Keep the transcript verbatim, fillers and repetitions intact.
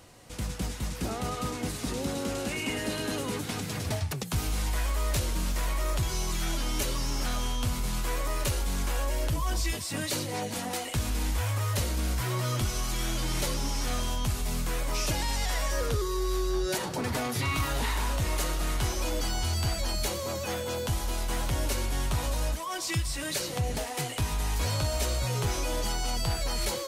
To share that.